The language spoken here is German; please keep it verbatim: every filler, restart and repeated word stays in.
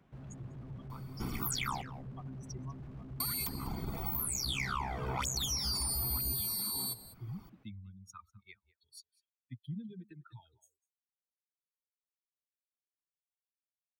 Bedingungen in Sachen E-Autos. Beginnen wir mit dem Kauf.